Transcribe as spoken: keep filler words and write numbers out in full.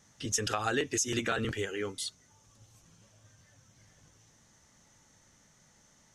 Die Zentrale des illegalen Imperiums.